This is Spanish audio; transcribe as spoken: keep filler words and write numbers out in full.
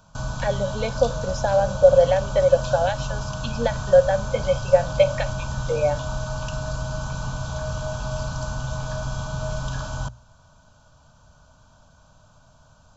A lo lejos cruzaban por delante de los caballos islas flotantes de gigantescas Nictea.